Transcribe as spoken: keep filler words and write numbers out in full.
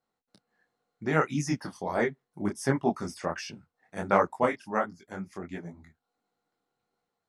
They are easy to fly, with simple construction, and are quite rugged and forgiving.